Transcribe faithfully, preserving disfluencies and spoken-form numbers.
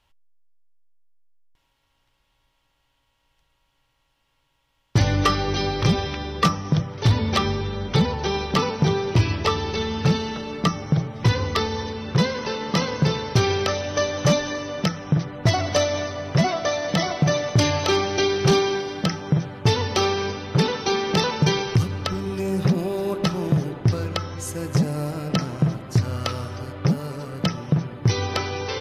सजाना चाहता हूँ